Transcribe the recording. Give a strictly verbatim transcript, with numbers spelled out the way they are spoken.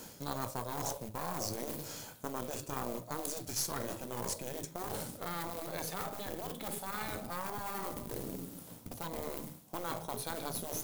in einer verrauchten Bar sehen, wenn man dich dann ansieht, bist du eigentlich genau das Gegenteil. Ähm, es hat mir gut gefallen, aber von hundert Prozent hast du